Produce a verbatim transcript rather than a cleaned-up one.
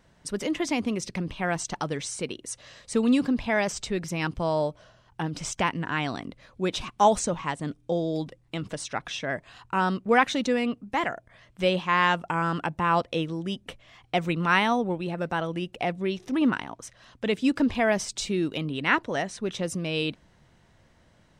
So what's interesting, I think, is to compare us to other cities. So when you compare us, to example, um, to Staten Island, which also has an old infrastructure, um, we're actually doing better. They have um, about a leak every mile, where we have about a leak every three miles. But if you compare us to Indianapolis, which has made